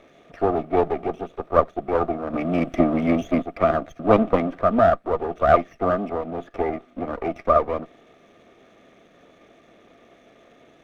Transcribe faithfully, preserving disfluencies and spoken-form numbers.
It's really good. It gives us the flexibility when we need to reuse these accounts when things come up, whether it's ice storms or in this case, you know, H five N